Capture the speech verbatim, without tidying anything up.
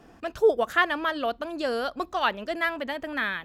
มันถูกกว่าค่าน้ำมันรถตั้งเยอะเมื่อก่อนยังก็นั่งไปได้ตั้งนาน